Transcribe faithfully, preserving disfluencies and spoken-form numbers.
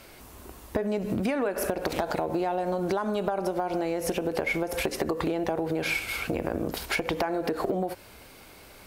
Pewnie wielu ekspertów tak robi, ale no dla mnie bardzo ważne jest, żeby też wesprzeć tego klienta również, nie wiem, w przeczytaniu tych umów.